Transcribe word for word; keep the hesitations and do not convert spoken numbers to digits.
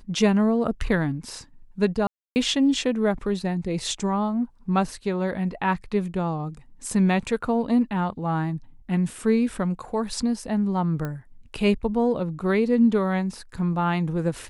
General appearance. The Dalmatian should represent a strong, muscular, and active dog, symmetrical in outline and free from coarseness and lumber, capable of great endurance combined with a